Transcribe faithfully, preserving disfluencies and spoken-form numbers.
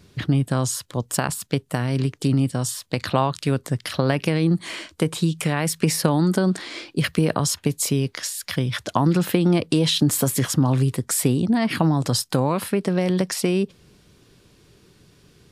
Ich nicht als Prozessbeteiligte, nicht als Beklagte oder Klägerin dorthin gereist bin, sondern ich bin als Bezirksgericht Andelfingen. Erstens, dass ich es mal wieder gesehen habe. Ich habe mal das Dorf wieder sehen.